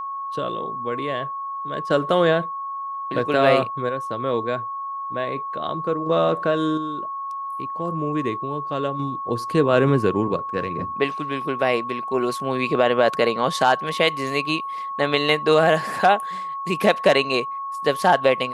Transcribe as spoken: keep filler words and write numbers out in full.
चलो बढ़िया है। मैं चलता हूँ यार। बिल्कुल लगता भाई। मेरा समय हो गया। मैं एक काम करूंगा कल। एक और मूवी देखूंगा कल, हम उसके बारे में जरूर बात करेंगे। बिल्कुल बिल्कुल भाई, बिल्कुल उस मूवी के बारे में बात करेंगे और साथ में शायद जिंदगी न मिलने दोबारा का रिकैप करेंगे जब साथ बैठेंगे।